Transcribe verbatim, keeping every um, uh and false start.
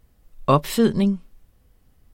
Opfedning.